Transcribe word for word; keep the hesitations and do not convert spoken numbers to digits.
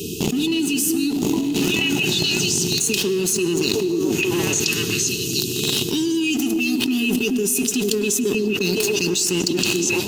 sixty forty split back to bench set.